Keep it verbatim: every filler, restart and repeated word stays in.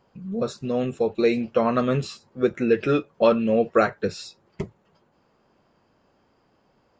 Was known for playing tournaments with little or no practice.